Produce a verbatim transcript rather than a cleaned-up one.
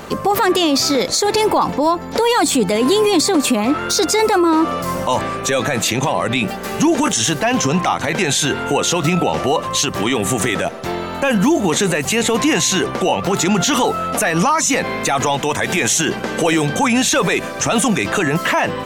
播放电视、收听广播都要取得音乐授权，是真的吗？哦，这要看情况而定。如果只是单纯打开电视或收听广播，是不用付费的。但如果是在接收电视、广播节目之后，再拉线加装多台电视，或用扩音设备传送给客人看